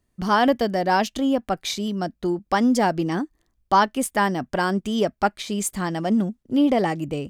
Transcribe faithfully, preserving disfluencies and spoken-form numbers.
ಭಾರತದ ರಾಷ್ಟ್ರೀಯ ಪಕ್ಷಿ ಮತ್ತು ಪಂಜಾಬಿನ, ಪಾಕಿಸ್ತಾನ ಪ್ರಾಂತೀಯ ಪಕ್ಷಿ ಸ್ಥಾನವನ್ನು ನೀಡಲಾಗಿದೆ.